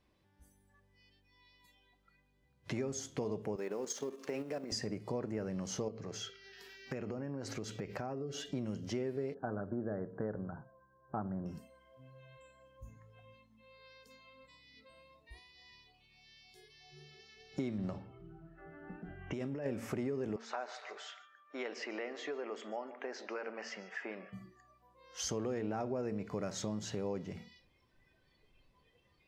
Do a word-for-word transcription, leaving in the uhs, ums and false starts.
Dios Todopoderoso, tenga misericordia de nosotros, perdone nuestros pecados y nos lleve a la vida eterna. Amén. Himno. Tiembla el frío de los astros y el silencio de los montes duerme sin fin. Solo el agua de mi corazón se oye.